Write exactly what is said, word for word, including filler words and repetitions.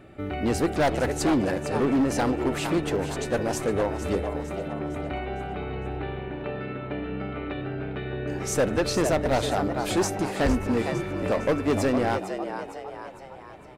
Niezwykle atrakcyjne ruiny zamku w Świeciu z czternastego wieku. Serdecznie zapraszam wszystkich chętnych do odwiedzenia